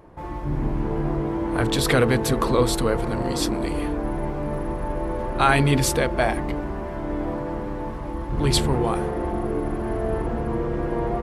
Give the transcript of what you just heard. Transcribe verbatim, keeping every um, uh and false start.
I've just got a bit too close to everything recently. I need to step back. At least for a while.